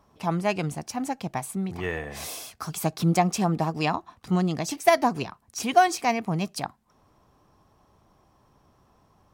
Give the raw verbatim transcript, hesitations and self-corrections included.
겸사겸사 참석해봤습니다. 예. 거기서 김장 체험도 하고요. 부모님과 식사도 하고요. 즐거운 시간을 보냈죠.